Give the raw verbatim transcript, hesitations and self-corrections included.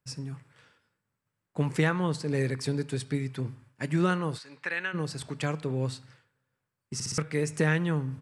Señor. Confiamos en la dirección de tu Espíritu. Ayúdanos, entrénanos a escuchar tu voz. Y Señor, que este año